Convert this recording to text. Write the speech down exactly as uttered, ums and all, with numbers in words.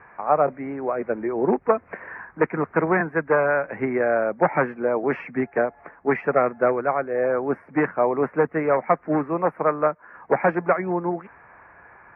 عربي وأيضا لأوروبا. لكن القروان زاد هي بوحجلة والشبيكة والشراردة والأعلى والسبيخة والوسلاتية وحفوز ونصر الله وحجب العيون.